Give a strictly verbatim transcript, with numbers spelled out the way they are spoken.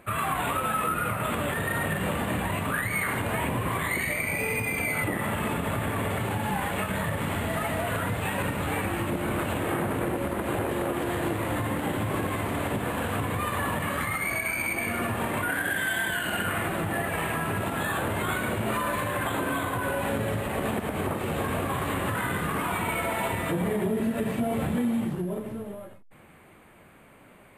Okay, ladies and gentlemen, please, what's the